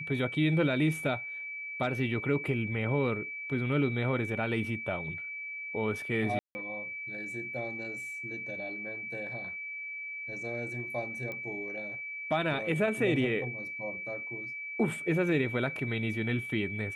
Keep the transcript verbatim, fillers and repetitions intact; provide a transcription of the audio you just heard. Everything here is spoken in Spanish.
Pues yo aquí viendo la lista, parce, yo creo que el mejor, pues uno de los mejores era Lazy Town. O es que decir, No, Lazy Town es literalmente, ja, eso es infancia pura. pana, Lo esa incluso serie, como Sportacus. uf, esa serie fue la que me inició en el fitness.